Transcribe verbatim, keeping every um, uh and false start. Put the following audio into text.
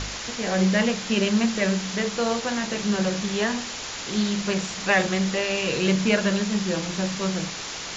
Que ahorita le quieren meter de todo con la tecnología y pues realmente le pierden el sentido a muchas cosas.